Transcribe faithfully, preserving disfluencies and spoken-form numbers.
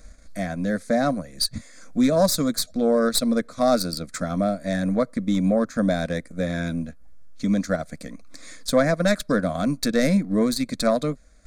and their families. We also explore some of the causes of trauma and what could be more traumatic than human trafficking. So I have an expert on today, Rosie Cataldo.